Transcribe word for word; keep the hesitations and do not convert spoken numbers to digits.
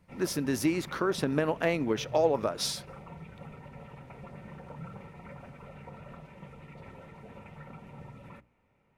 Listen, disease, curse, and mental anguish, all of us.